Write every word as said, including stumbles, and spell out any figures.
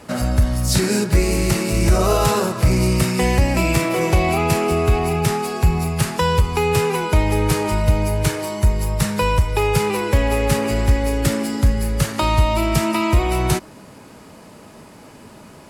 to be your people.